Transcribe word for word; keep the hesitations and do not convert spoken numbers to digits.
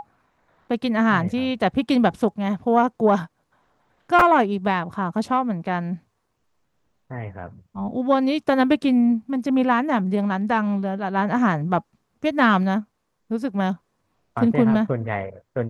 ไปกินอาใช่หารที่ครับแต่พี่กินแบบสุกไงเพราะว่ากลัวก็อร่อยอีกแบบค่ะก็ชอบเหมือนกันใช่ครับอ๋ออุบลนี้ตอนนั้นไปกินมันจะมีร้านแหนมเนืองร้านดังหรือร้านอาหารแบบเวียดนามนะรู้สึกไหมอ๋อใช่คุณคุณไหมครับส่วนใหญ่ส่วน